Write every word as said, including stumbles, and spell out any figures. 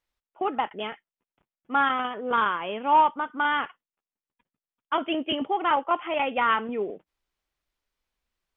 พูดแบบเนี้ยมาหลายรอบมากๆเอาจริงๆพวกเราก็พยายามอยู่